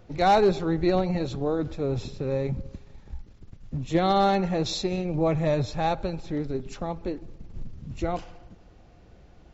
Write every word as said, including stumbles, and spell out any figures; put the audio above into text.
God is revealing His Word to us today. John has seen what has happened through the trumpet jump